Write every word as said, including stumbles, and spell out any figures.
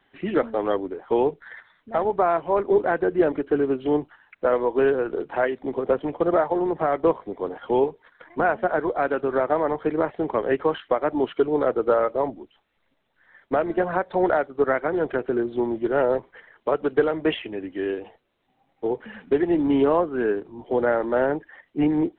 هیچ وقت هم نبوده. خب اما به هر حال اون عددی هم که تلویزیون در واقع تایید میکنه تصمیم میکنه به هر حال اون رو پرداخت میکنه. خب من اصلا رو عدد و رقم الان خیلی بحث نمیکنم، ای کاش فقط مشکل اون عدد و رقم بود. من میگم حتی اون عدد و رقمی هم که تلویزیون میگیرم باید به دلم بشینه دیگه. خب ببینید نیاز هنرمند این